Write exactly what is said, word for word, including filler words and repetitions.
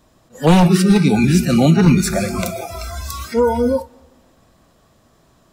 温浴するときお水って飲んでるんですかね？お